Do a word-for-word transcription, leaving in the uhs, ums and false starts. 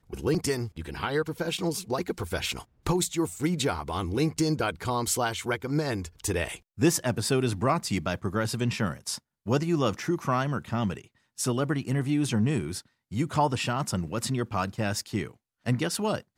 With LinkedIn, you can hire professionals like a professional. Post your free job on linkedin dot com slash recommend today. This episode is brought to you by Progressive Insurance. Whether you love true crime or comedy, celebrity interviews or news, you call the shots on what's in your podcast queue. And guess what?